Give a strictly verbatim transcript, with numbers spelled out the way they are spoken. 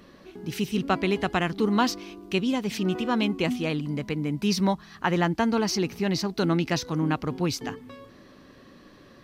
Difícil papeleta para Artur Mas, que vira definitivamente hacia el independentismo, adelantando las elecciones autonómicas con una propuesta.